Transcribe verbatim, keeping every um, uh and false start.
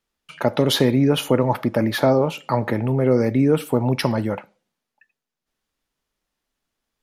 catorce heridos fueron hospitalizados, aunque el número de heridos fue mucho mayor.